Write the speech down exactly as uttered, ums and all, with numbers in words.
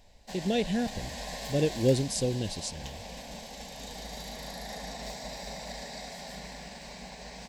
It might happen, but it wasn't so necessary.